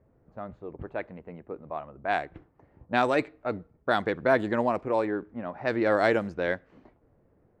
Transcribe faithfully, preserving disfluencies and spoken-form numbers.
so it'll protect anything you put in the bottom of the bag. Now, like a brown paper bag, you're going to want to put all your you know, heavier items there.